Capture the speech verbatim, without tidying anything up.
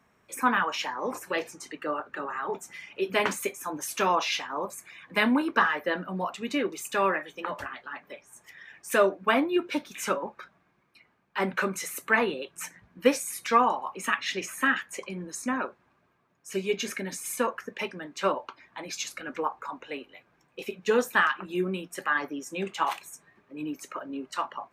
It's on our shelves, waiting to be go, go out. It then sits on the store shelves. Then we buy them, and what do we do? We store everything upright like this. So when you pick it up and come to spray it, this straw is actually sat in the snow. So you're just going to suck the pigment up, and it's just going to block completely. If it does that, you need to buy these new tops, and you need to put a new top on.